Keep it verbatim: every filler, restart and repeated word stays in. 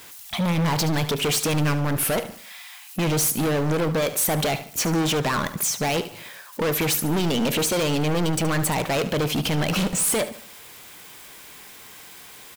And I imagine like if you're standing on one foot, you're just, you're a little bit subject to lose your balance, right? Or if you're leaning, if you're sitting and you're leaning to one side, right? But if you can like sit